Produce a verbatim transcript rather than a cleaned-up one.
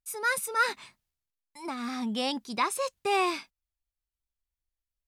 すまんすまん。なあ、元気出せって。